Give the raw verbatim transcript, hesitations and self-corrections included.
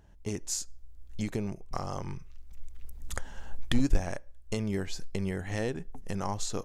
it's you can um, do that in your in your head and also